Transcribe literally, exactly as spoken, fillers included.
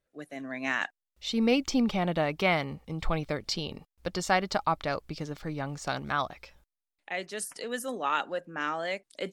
within Ringette. She made Team Canada again in twenty thirteen, but decided to opt out because of her young son, Malik. I just, it was a lot with Malik. It